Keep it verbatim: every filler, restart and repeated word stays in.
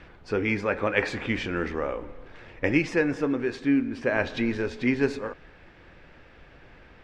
So he's like on executioner's row. And he sends some of his students to ask Jesus, Jesus, are